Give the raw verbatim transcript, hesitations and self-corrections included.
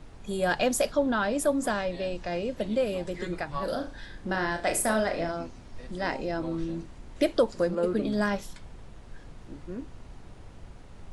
Thì, ờ, em sẽ không nói rông dài về cái vấn đề về tình cảm nữa, mà tại sao lại, ờ, lại, ờm, tiếp tục với Within in Life. Ừm hứm.